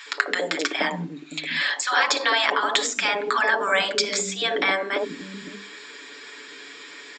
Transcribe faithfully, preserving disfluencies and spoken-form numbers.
gebündelt werden. So hat die neue Autoscan Collaborative C M M